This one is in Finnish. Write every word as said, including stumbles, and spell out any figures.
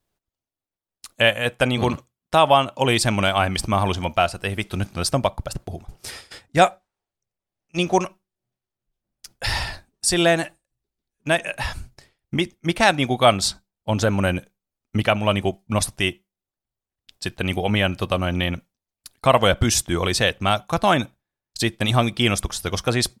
E- että niin kun, mm. tämä vaan oli semmoinen aihe, mistä mä halusin vaan päästä, että ei vittu, nyt tästä on pakko päästä puhumaan. Ja niin kun, silleen, nä, mikä niin kun kans on semmoinen, mikä mulla niin kun nostatti sitten niin kun omia tota noin, niin, karvoja pystyy, oli se, että mä katoin sitten ihan kiinnostuksesta, koska siis